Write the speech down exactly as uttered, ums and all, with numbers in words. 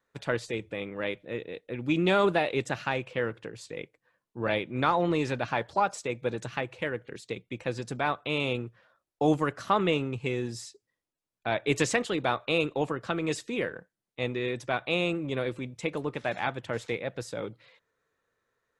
avatar state thing, right? It, it, we know that it's a high character stake, right? Not only is it a high plot stake, but it's a high character stake because it's about Aang overcoming his, uh, it's essentially about Aang overcoming his fear. And it's about Aang, you know, if we take a look at that avatar state episode,